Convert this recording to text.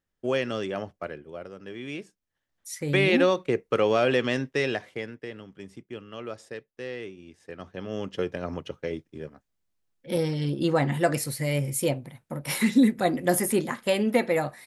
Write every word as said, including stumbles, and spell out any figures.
bueno, digamos, para el lugar donde vivís, Sí. pero que probablemente la gente en un principio no lo acepte y se enoje mucho y tengas mucho hate y demás. Eh, y bueno, es lo que sucede siempre, porque bueno, no sé si la gente, pero